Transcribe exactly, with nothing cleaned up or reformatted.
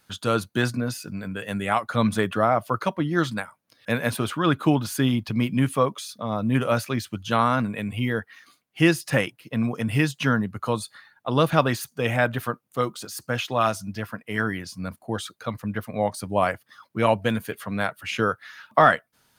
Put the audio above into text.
does business and, and, the, and the outcomes they drive for a couple of years now. And, and so it's really cool to see, to meet new folks, uh, new to us, at least with John, and, and hear his take and, and his journey, because I love how they they have different folks that specialize in different areas and, of course, come from different walks of life. We all benefit from that for sure. All right.